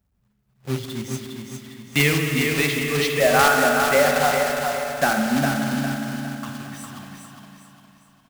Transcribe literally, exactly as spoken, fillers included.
Deus disse: eu me fez prosperar na terra da minha